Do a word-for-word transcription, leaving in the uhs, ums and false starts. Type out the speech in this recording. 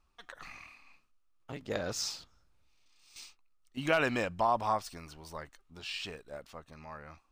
I guess. You gotta admit, Bob Hoskins was like the shit at fucking Mario.